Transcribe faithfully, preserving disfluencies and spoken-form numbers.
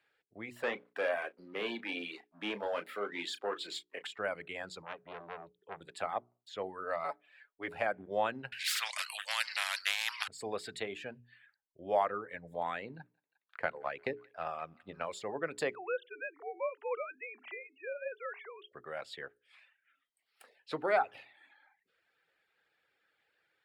we think that maybe B M O and Fergie's sports extravaganza might be a little over the top. So we're uh, we've had one so, one uh, name solicitation, water and wine. Kind of like it, um, you know. So we're going to take a list and then we'll vote on name change uh, as our shows progress here. So Brad.